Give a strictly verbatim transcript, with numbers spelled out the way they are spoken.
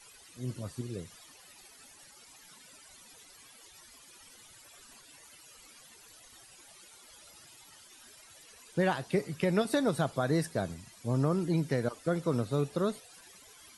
Imposible. Mira, que, que no se nos aparezcan o no interactúen con nosotros